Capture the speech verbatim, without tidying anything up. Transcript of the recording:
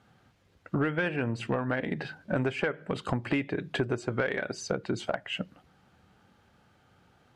Revisions were made and the ship was completed to the surveyor's satisfaction.